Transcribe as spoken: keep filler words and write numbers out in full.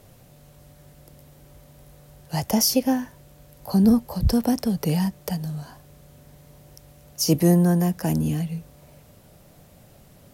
私がこの言葉と出会ったのは、自分の中にある